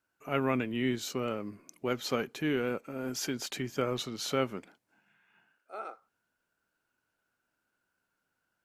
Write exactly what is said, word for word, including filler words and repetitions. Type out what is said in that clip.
I run a news um, website too uh, uh, since two thousand seven. Ah.